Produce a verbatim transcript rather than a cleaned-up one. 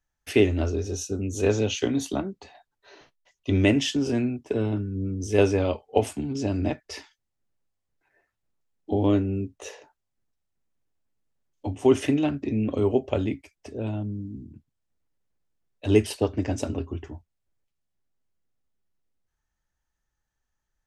Empfehlen. Also, es ist 'n sehr, sehr schönes Land. Die Menschen sind, ähm, sehr, sehr offen, sehr nett. Und obwohl Finnland in Europa liegt, ähm erlebst du dort 'ne ganz andere Kultur.